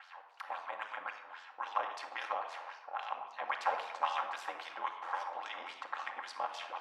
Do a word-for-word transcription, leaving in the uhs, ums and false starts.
men and women relate to each other, um, and we're taking time to think into it properly, to believe as much